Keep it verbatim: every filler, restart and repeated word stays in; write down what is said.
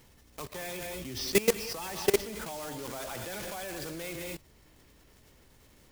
Okay? You see it, size, shape, and color. You have identified it as a maybe.